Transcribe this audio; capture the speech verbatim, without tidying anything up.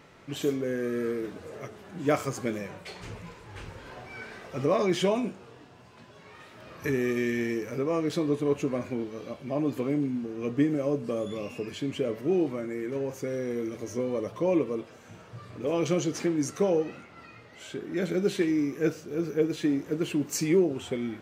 של יחס ביניהם. הדבר הראשון, הדבר הראשון זאת אומרת שוב, אנחנו אמרנו דברים רבים מאוד בחודשים שעברו, ואני לא רוצה לחזור על הכל, אבל הדבר הראשון שצריכים לזכור, שיש איזושהי, איזושהי, איזשהו ציור של